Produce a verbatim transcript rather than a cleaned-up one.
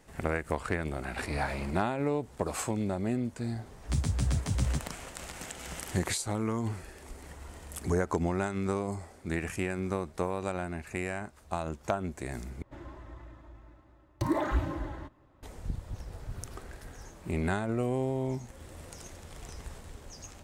Recogiendo energía, inhalo profundamente, exhalo, voy acumulando, dirigiendo toda la energía al Tantien. Inhalo,